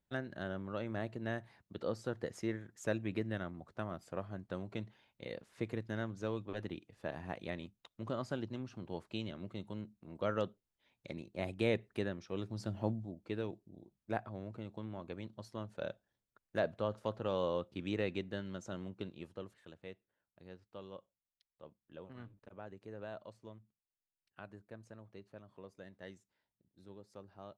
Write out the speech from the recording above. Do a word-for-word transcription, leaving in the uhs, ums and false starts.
فعلا انا من رايي معاك انها بتاثر تاثير سلبي جدا على المجتمع الصراحه. انت ممكن آه، فكره ان انا متزوج بدري ف يعني ممكن اصلا الاتنين مش متوافقين، يعني ممكن يكون مجرد يعني اعجاب كده، مش هقول لك مثلا حب وكده و... و- لا هو ممكن يكون معجبين اصلا. لا بتقعد فترة كبيرة جدا، مثلا ممكن يفضلوا في خلافات بعد كده تتطلق. طب لو مم. انت بعد كده بقى اصلا قعدت كام سنة وابتديت فعلا خلاص لا انت عايز الزوجة الصالحة،